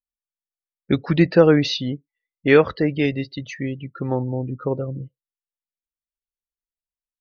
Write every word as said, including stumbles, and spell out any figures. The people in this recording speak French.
Le coup d'État réussit et Ortega est destitué du commandement du corps d'armée.